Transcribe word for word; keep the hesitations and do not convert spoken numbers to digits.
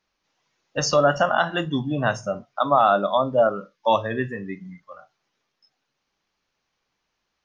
اصالتا اهل دوبلین هستم اما الان در قاهره زندگی می کنم.